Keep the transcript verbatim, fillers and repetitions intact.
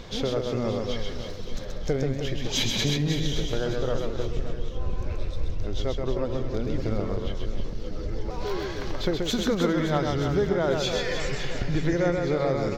Trzy razy na noc. Trening przeciwniczy, taka jest prawda. Trzeba próbować ten i trenować. Wszystko zrobić, żeby wygrać. Nie wygramy zarazem.